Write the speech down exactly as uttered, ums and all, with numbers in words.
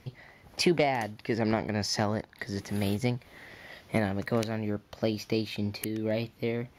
Too bad, because I'm not going to sell it, because it's amazing. And um, it goes on your PlayStation two right there.